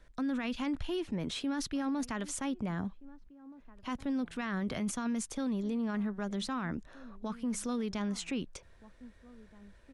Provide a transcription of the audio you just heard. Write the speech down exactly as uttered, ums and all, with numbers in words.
On the right-hand pavement. She must be almost out of sight now. Catherine looked round and saw Miss Tilney leaning on her brother's arm, walking slowly down the street.